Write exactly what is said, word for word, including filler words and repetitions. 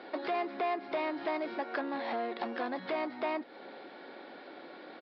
Dance, dance, dance, and it's not gonna hurt. I'm gonna dance, dance.